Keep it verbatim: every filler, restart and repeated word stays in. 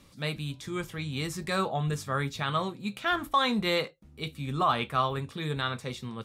maybe two or three years ago on this very channel. You can find it if you like. I'll include an annotation on the